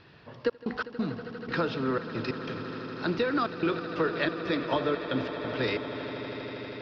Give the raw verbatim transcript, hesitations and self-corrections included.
They won't come because of the reputation, and they're not looking for anything other than play.